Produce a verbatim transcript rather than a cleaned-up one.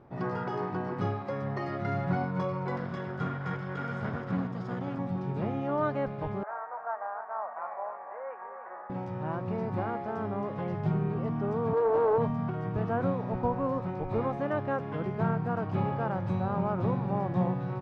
ペダルをこぐ僕の背中よりかから君から伝わるもの